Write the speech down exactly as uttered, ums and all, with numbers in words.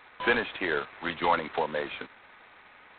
Finished here, rejoining formation.